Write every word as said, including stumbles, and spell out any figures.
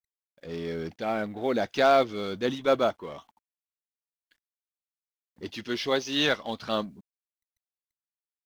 Et euh, t'as en gros la cave euh, d'Ali Baba, quoi. Et tu peux choisir entre un